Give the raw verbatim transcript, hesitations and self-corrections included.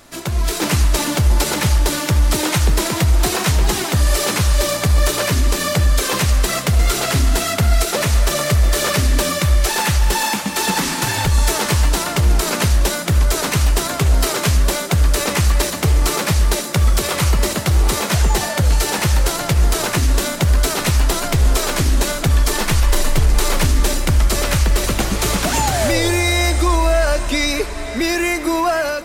Miringu aqui, miringu aqui.